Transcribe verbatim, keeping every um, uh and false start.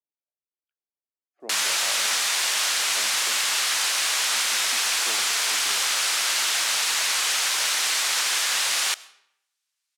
from the